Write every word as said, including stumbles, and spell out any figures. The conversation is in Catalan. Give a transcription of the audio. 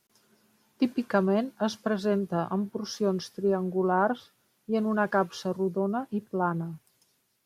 Típicament es presenta en porcions triangulars i en una capsa rodona i plana.